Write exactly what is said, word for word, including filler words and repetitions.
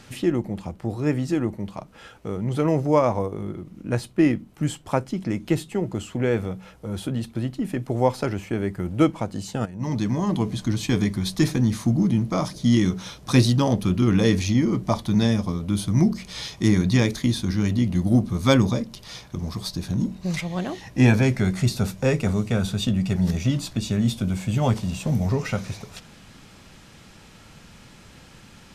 le contrat, pour réviser le contrat. Euh, nous allons voir euh, l'aspect plus pratique, les questions que soulève euh, ce dispositif. Et pour voir ça, je suis avec euh, deux praticiens, et non des moindres, puisque je suis avec euh, Stéphanie Fougou, d'une part, qui est euh, présidente de l'A F J E, partenaire euh, de ce MOOC, et euh, directrice juridique du groupe Valorec. Euh, bonjour Stéphanie. Bonjour Bruno. Et avec euh, Christophe Eck, avocat associé du cabinet Gide, spécialiste de fusion-acquisition. Bonjour cher Christophe.